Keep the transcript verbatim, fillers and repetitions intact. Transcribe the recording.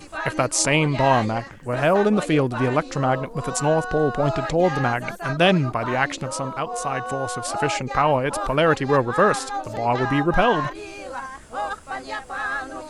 If that same bar magnet were held in the field of the electromagnet with its north pole pointed toward the magnet, and then, by the action of some outside force of sufficient power, its polarity were reversed, the bar would be repelled.